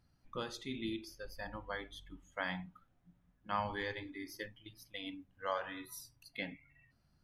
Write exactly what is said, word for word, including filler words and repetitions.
Kirsty leads the Cenobites to Frank, now wearing recently slain Rory's skin.